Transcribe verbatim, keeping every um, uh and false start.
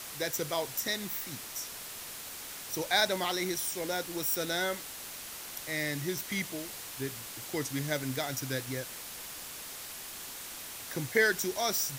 that's about ten feet. So Adam alayhi salatu wassalam and his people, that of course we haven't gotten to that yet, compared to us,